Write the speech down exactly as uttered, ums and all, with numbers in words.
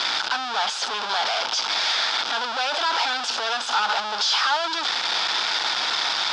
unless we let it. Now, the way that our parents brought us up and the challenges